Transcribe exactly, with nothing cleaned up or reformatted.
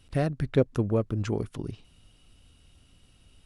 Tad picked up the weapon joyfully.